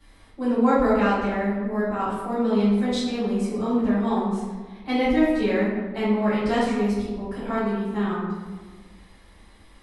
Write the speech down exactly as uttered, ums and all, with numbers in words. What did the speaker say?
When the war broke out, there were about four million French families who owned their homes, and the thriftier and more industrious people could hardly be found.